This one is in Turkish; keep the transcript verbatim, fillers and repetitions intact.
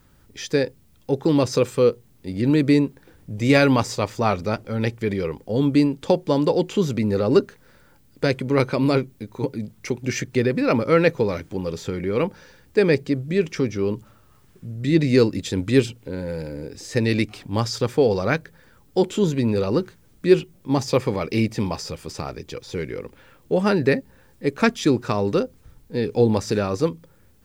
İşte okul masrafı yirmi bin, diğer masraflarda örnek veriyorum on bin, toplamda otuz bin liralık, belki bu rakamlar çok düşük gelebilir ama örnek olarak bunları söylüyorum. Demek ki bir çocuğun bir yıl için bir e, senelik masrafı olarak otuz bin liralık bir masrafı var. Eğitim masrafı sadece söylüyorum. O halde e, kaç yıl kaldı e, olması lazım?